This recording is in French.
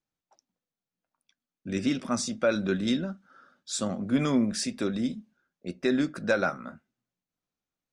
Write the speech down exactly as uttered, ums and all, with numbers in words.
Les villes principales de l'île sont Gunung Sitoli et Teluk Dalam.